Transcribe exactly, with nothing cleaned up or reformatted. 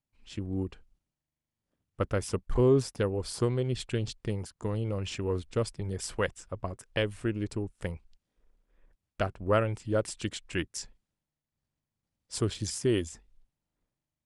she would. But I suppose there were so many strange things going on she was just in a sweat about every little thing that weren't yardstick straight. So she says,